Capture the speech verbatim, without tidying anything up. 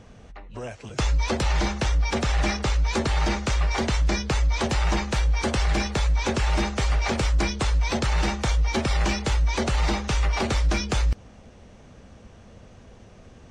Breathless.